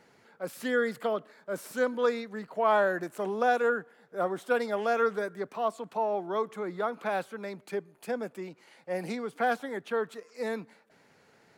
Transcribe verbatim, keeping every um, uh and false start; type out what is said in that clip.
a series called Assembly Required. It's a letter, uh, we're studying a letter that the Apostle Paul wrote to a young pastor named Tim- Timothy, and he was pastoring a church in